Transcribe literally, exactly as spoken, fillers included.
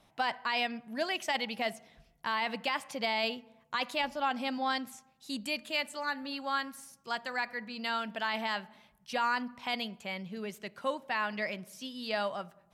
But I am really excited because I have a guest today. I canceled on him once. He did cancel on me once. Let the record be known. But I have John Pennington, who is the co-founder and C E O of